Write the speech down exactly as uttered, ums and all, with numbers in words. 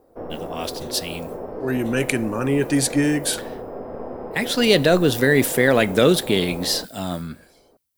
of the Boston scene. Were you making money at these gigs? Actually, yeah, Doug was very fair. Like those gigs, um,